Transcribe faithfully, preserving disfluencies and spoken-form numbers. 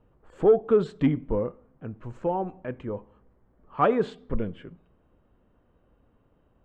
focus deeper, and perform at your highest potential.